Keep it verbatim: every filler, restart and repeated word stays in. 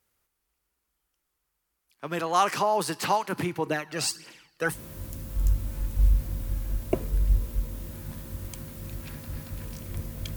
I made a lot of calls to talk to people that just, they're